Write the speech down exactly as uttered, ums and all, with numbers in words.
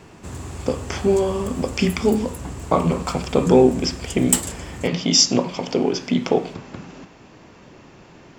but poor but people are not comfortable with him and he's not comfortable with people.